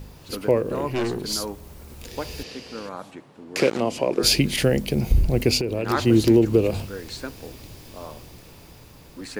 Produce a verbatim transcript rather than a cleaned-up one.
So this part right here is what particular object the cutting off all this heat shrink, and like I said, I just used a little bit of very simple. Uh, we say